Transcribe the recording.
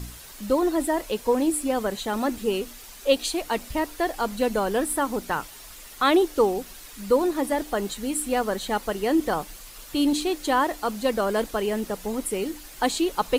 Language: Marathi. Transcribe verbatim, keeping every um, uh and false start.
दोन हजार एकोणीस या वर्षामध्ये एकशे अठ्ठ्याहत्तर अब्ज डॉलर्सचा होता आणि तो दोन हजार पंचवीस या वर्षापर्यंत तीनशे चार अब्ज डॉलरपर्यंत पोहोचेल अशी अपेक्षा